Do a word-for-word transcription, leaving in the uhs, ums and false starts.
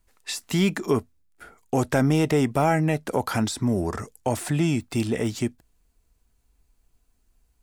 Stig upp och ta med dig barnet och hans mor och fly till Egypten.